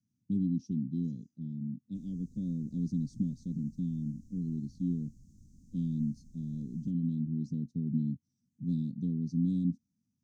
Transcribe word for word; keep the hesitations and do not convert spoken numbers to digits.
maybe we shouldn't do it. Um, I, I recall I was in a small southern town earlier this year, and uh, a gentleman who was there told me that there was a man